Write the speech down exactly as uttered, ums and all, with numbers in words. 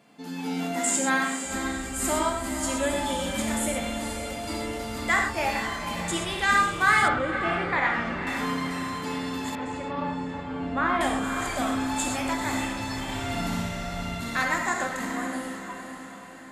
私はそう自分に言い聞かせる。だって君が前を向いているから。私も前を向くと決めたから。あなたと共に